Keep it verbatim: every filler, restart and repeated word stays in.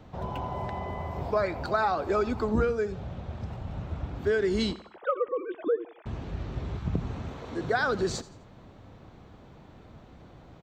It's like cloud. Yo, you can really feel the heat. The guy was just